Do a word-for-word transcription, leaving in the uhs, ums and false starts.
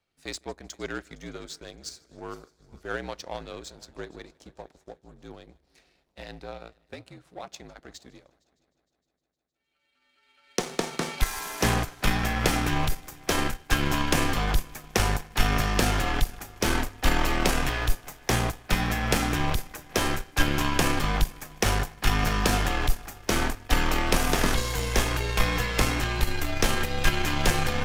Facebook and Twitter, if you do those things. We're very much on those, and it's a great way to keep up with what we're doing. And uh, thank you for watching Maverick Studio.